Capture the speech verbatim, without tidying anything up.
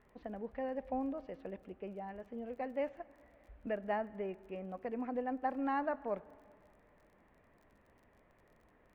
O sea, en la búsqueda de fondos, eso le expliqué ya a la señora alcaldesa, ¿verdad?, de que no queremos adelantar nada por